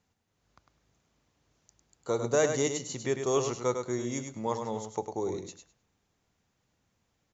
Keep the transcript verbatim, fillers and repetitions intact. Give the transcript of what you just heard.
когда дети тебе тоже как и их можно успокоить